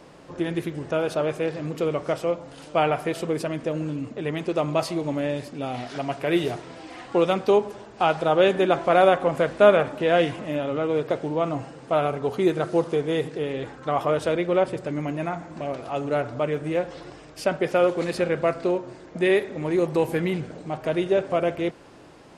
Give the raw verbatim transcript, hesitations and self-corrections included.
Tienen dificultades a veces, en muchos de los casos, para el acceso precisamente a un elemento tan básico como es la, la mascarilla. Por lo tanto, a través de las paradas concertadas que hay eh, a lo largo del casco urbano para la recogida y transporte de eh, trabajadores agrícolas, esta misma mañana va a durar varios días, se ha empezado con ese reparto de, como digo, doce mil mascarillas para que